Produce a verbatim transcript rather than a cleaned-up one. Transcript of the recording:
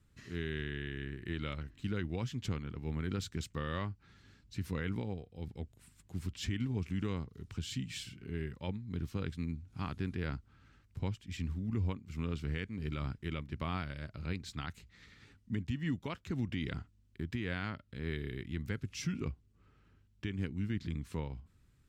øh, eller kilder i Washington, eller hvor man ellers skal spørge til for alvor og, og kunne fortælle vores lyttere præcis øh, om Mette Frederiksen har den der post i sin hulehånd, hvis hun ellers vil have den, eller, eller om det bare er ren snak. Men det vi jo godt kan vurdere, det er, øh, jamen, hvad betyder den her udvikling for